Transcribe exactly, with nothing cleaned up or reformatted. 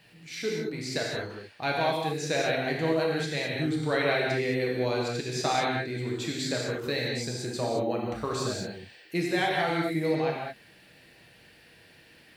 shouldn't be separate. I've often said I, I don't understand whose bright idea it was to decide that these were two separate things since it's all one person. Is that how you feel? Am I